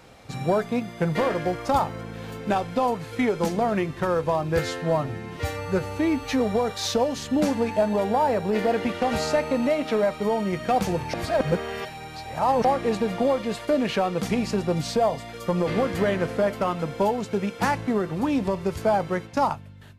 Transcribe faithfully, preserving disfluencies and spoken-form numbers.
Working convertible top. Now don't fear the learning curve on this one. The feature works so smoothly and reliably that it becomes second nature after only a couple of trips. But how hard is the gorgeous finish on the pieces themselves, from the wood grain effect on the bows to the accurate weave of the fabric top.